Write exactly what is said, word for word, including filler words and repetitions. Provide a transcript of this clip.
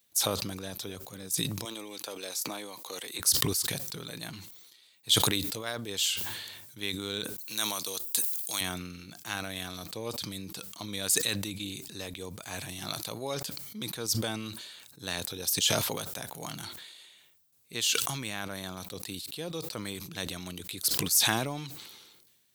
Szóval meg lehet, hogy akkor ez így bonyolultabb lesz, na jó, akkor x plusz kettő legyen. És akkor így tovább, és végül nem adott olyan árajánlatot, mint ami az eddigi legjobb árajánlata volt, miközben lehet, hogy azt is elfogadták volna. És ami árajánlatot így kiadott, ami legyen mondjuk x plusz három,